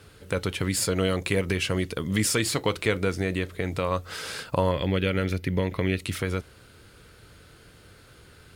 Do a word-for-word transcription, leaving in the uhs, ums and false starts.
Tehát, hogyha visszajön olyan kérdés, amit vissza is szokott kérdezni egyébként a, a, a Magyar Nemzeti Bank, ami egy kifejezett